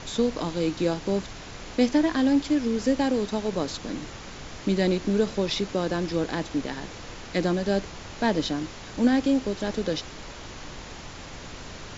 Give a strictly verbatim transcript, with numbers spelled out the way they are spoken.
صبح آقای گیاه گفت بهتره الان که روزه در اتاقو باز کنیم. میدانید نور خورشید به آدم جرأت میدهد. ادامه داد بعدشم اونا اگه این قدرت رو داشت